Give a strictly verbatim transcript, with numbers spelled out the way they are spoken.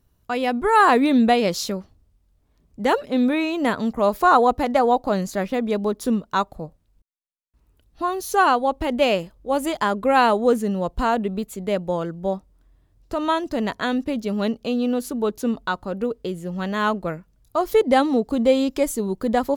Ɔyɛ bere a wim bɛyɛ hyew. Dɛm mmere yi na nkurɔfo a wɔpɛ dɛ wɔkɔ nsrahwɛbea botum akɔ. Hɔn nso a wɔpɛ dɛ wɔdze agorɔ a wodzi no wɔ paado bi te dɛ bɔɔlobɔ, tomanto na ampe gye hɔn enyi no nso botum akɔ do edzi hɔn agor. Ofi dɛm wukuda yi kesi wukuda